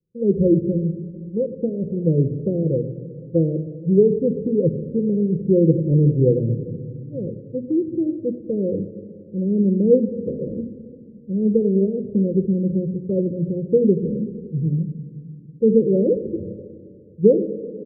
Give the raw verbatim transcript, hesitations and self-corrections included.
Location, not far from where he started, but you also see a shimmering field of energy around him. Right, if you cross the stage, and I'm a mode player, and I get a reaction every time I cross the stage and pass through with me, mm-hmm. Does it work? Yes.